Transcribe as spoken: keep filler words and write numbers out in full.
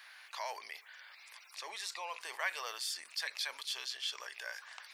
call with me. So we just going up there regular to see, check temperatures and shit like that.